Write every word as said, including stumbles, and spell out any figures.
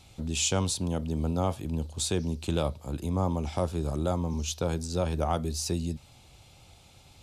عبد الشمس بن عبد مناف بن قصي بن كلاب، الإمام الحافظ علامة مجتهد زاهد عابد سيد